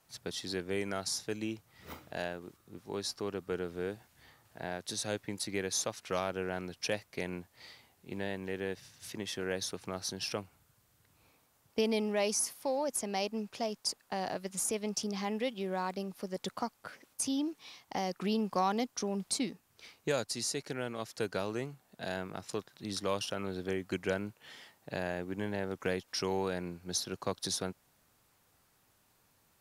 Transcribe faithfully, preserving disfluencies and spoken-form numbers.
but she's a very nice filly. Uh, we've always thought a bit of her. Uh, just hoping to get a soft ride around the track and, you know, and let her finish her race off nice and strong. Then in race four, it's a maiden plate uh, over the seventeen hundred. You're riding for the De Kock team. Uh, Green Garnet, drawn two. Yeah, it's his second run after gelding. Um, I thought his last run was a very good run. Uh, we didn't have a great draw, and Mister De Kock just went